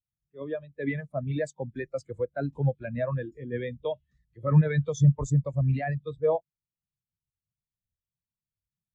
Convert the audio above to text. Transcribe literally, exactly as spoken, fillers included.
que obviamente vienen familias completas, que fue tal como planearon el, el evento, que fuera un evento cien por ciento familiar. Entonces veo